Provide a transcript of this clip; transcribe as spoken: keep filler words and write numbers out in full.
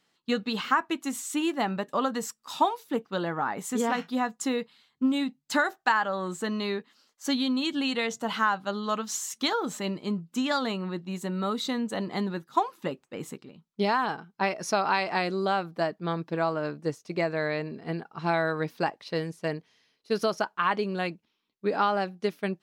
you'll be happy to see them, but all of this conflict will arise. It's yeah. like you have to new turf battles and new. So you need leaders that have a lot of skills in, in dealing with these emotions and, and with conflict, basically. Yeah. I so I, I love that Mom put all of this together and, and her reflections. And she was also adding, like, we all have different